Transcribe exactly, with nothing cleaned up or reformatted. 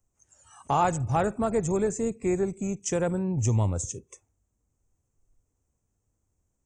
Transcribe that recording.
आज भारत मां के झोले से केरल की चेरामन जुमा मस्जिद।